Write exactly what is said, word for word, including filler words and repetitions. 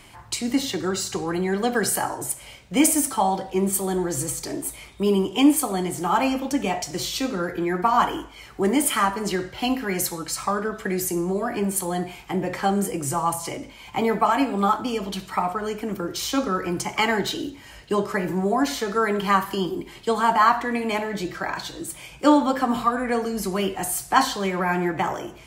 to the sugar stored in your liver cells. This is called insulin resistance, meaning insulin is not able to get to the sugar in your body. When this happens, your pancreas works harder, producing more insulin and becomes exhausted, and your body will not be able to properly convert sugar into energy. You'll crave more sugar and caffeine. You'll have afternoon energy crashes. It will become harder to lose weight, especially around your belly.